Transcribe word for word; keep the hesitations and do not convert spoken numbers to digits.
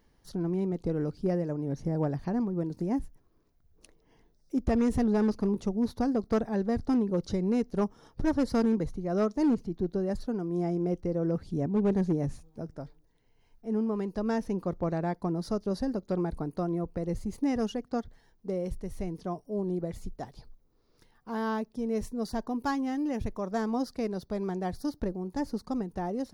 Astronomía y Meteorología de la Universidad de Guadalajara. Muy buenos días. Y también saludamos con mucho gusto al doctor Alberto Nigoche Netro, profesor e investigador del Instituto de Astronomía y Meteorología. Muy buenos días, doctor. En un momento más se incorporará con nosotros el doctor Marco Antonio Pérez Cisneros, rector de este centro universitario. A quienes nos acompañan les recordamos que nos pueden mandar sus preguntas, sus comentarios